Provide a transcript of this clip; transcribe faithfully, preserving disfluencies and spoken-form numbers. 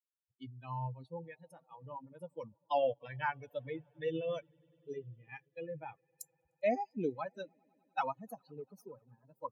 อินดอร์เพราะช่วงนี้ถ้าจัดเอาท์ดอร์มันน่าจะฝนตกแล้วงานมันจะไม่ไม่เลิศอะไรอย่างเงี้ยก็เลยแบบเอ๊ะหรือว่าจะแต่ว่าถ้าจัดทะเลก็สวยนะแต่ฝน